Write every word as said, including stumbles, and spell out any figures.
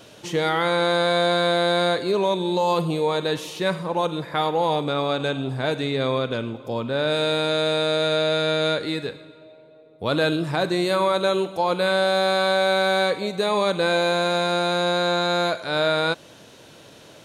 شعائر الله ولا الشهر الحرام ولا الهدي ولا القلائد ولا الهدي ولا القلائد ولا